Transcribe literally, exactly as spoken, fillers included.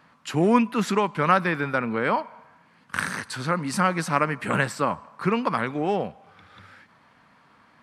좋은 뜻으로 변화되어야 된다는 거예요. 아, 저 사람 이상하게 사람이 변했어, 그런 거 말고